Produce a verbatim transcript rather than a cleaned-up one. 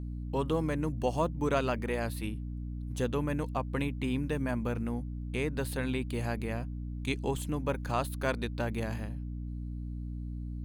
ਉਦੋਂ ਮੈਨੂੰ ਬਹੁਤ ਬੁਰਾ ਲੱਗ ਰਿਹਾ ਸੀ ਜਦੋਂ ਮੈਨੂੰ ਆਪਣੀ ਟੀਮ ਦੇ ਮੈਂਬਰ ਨੂੰ ਇਹ ਦੱਸਣ ਲਈ ਕਿਹਾ ਗਿਆ ਕਿ ਉਸ ਨੂੰ ਬਰਖਾਸਤ ਕਰ ਦਿੱਤਾ ਗਿਆ ਹੈ।